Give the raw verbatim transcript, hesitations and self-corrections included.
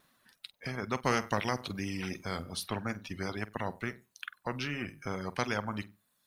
E dopo aver parlato di eh, strumenti veri e propri, oggi eh, parliamo di